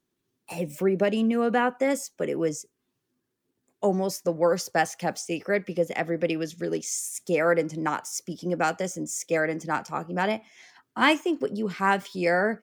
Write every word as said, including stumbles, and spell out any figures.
everybody knew about this, but it was almost the worst, best kept secret because everybody was really scared into not speaking about this and scared into not talking about it. I think what you have here